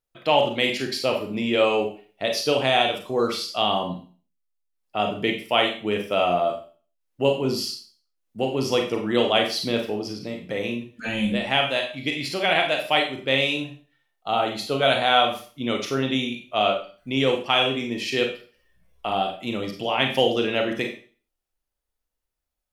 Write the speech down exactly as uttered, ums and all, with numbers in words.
all the Matrix stuff with Neo. Had still had, of course, um, uh, the big fight with uh, what was what was like the real life Smith. What was his name? Bane. Bane. That have that you get. You still got to have that fight with Bane. Uh, you still got to have you know Trinity, uh, Neo piloting the ship. Uh, you know he's blindfolded and everything.